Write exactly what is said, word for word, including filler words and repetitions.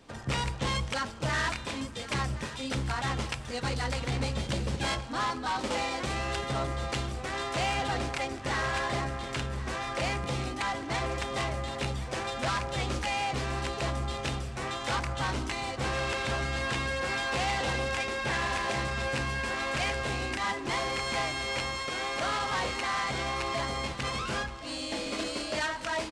Clap, clap, sin cesar, sin parar, se baila alegremente. Mamá me dijo que lo intentara, que finalmente lo aprendería. Papá me dijo que lo intentara, que finalmente lo bailaría. Y a bailar.